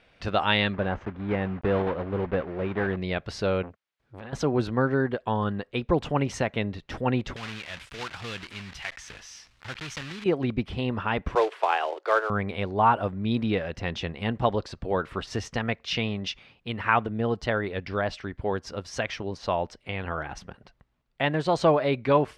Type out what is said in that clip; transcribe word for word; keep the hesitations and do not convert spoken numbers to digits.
to the I Am Vanessa Guillen bill a little bit later in the episode. Vanessa was murdered on April twenty-second, twenty twenty at Fort Hood in Texas. Her case immediately became high profile, garnering a lot of media attention and public support for systemic change in how the military addressed reports of sexual assault and harassment. And there's also a GoFundMe